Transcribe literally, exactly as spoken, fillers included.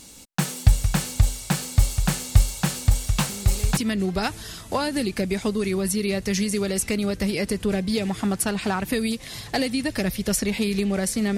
منوبة، وذلك بحضور وزير التجهيز والإسكان والتهيئة الترابية محمد صالح العرفاوي، الذي ذكر في تصريحه لمراسلنا